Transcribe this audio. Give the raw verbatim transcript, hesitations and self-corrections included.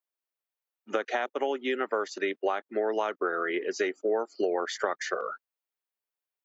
The Capital University Blackmore Library is a four-floor structure.